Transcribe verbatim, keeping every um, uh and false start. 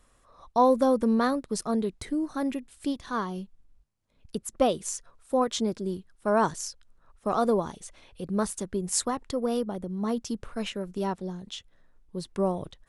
Although the mount was under two hundred feet high, its base, fortunately for us, for otherwise it must have been swept away by the mighty pressure of the avalanche, was broad